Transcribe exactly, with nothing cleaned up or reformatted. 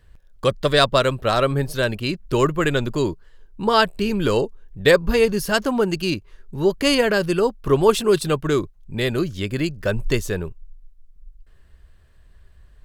కొత్త వ్యాపారం ప్రారంభించడానికి తోడ్పడినందుకు మా టీంలో డెబ్బై ఐదు శాతం మందికి ఒకే ఏడాదిలో ప్రొమోషన్ వచ్చినప్పుడు నేను ఎగిరి గంతేసాను.